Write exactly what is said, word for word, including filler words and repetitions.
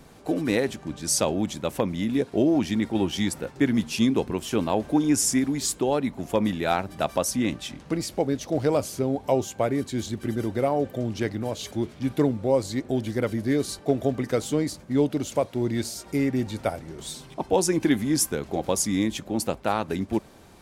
com o médico de saúde da família ou ginecologista, permitindo ao profissional conhecer o histórico familiar da paciente. Principalmente com relação aos parentes de primeiro grau com diagnóstico de trombose ou de gravidez, com complicações e outros fatores hereditários. Após a entrevista com a paciente constatada a importância